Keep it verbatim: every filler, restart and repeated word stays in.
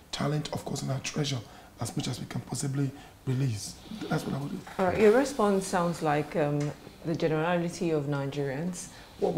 talent, of course, and our treasure as much as we can possibly release. That's what I would do. All right, your response sounds like um, the generality of Nigerians. What